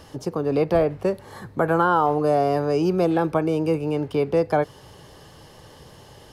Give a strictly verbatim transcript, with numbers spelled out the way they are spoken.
வச்சு கொஞ்சம் லேட்டாக எடுத்து, பட் ஆனால் அவங்க இமெயிலெலாம் பண்ணி எங்கே இருக்கீங்கன்னு கேட்டு கரெக்ட்